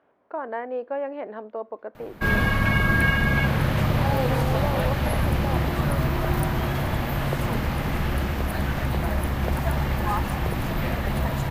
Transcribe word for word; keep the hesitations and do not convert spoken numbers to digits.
ก่อนหน้านี้ก็ยังเห็นทำตัวปกติ